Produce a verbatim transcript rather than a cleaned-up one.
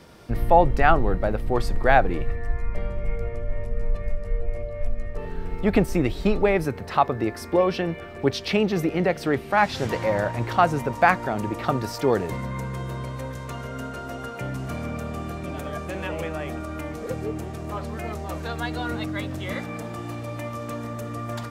and fall downward by the force of gravity. You can see the heat waves at the top of the explosion, which changes the index of refraction of the air and causes the background to become distorted. So am I going like right here?